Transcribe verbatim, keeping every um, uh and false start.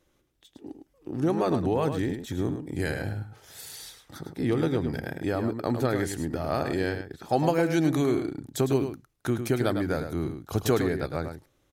우리 엄마는 뭐 하지 지금? 예. 연락이 없네. 예, 아무튼 알겠습니다. 예. 엄마가 해준 그, 저도 그 기억이 납니다. 그 겉절이에다가